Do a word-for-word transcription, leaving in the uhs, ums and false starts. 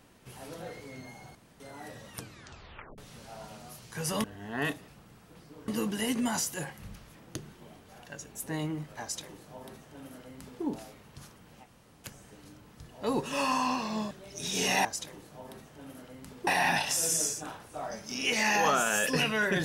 Cause I'm Alright. the Blade Master. Does its thing. Pass turn. Ooh. Oh! Yeah! Pass turn. Yes! Yes! What? Slivers!